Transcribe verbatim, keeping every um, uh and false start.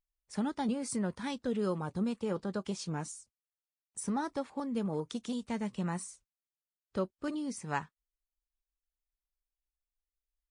その他ニュースのタイトルをまとめてお届けします。スマートフォンでもお聞きいただけます。トップニュースは、